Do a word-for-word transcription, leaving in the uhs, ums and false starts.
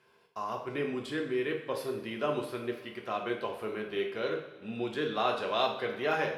آپ نے مجھے میرے پسندیدہ مصنف کی کتابیں تحفے میں دے کر مجھے لاجواب کر دیا ہے!